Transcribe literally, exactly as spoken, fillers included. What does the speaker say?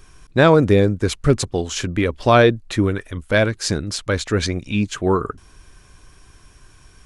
Now and then, this principle should be applied to an emphatic sentence by stressing each word.